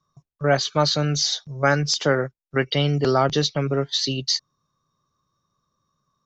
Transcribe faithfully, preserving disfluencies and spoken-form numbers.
Rasmussen's Venstre retained the largest number of seats.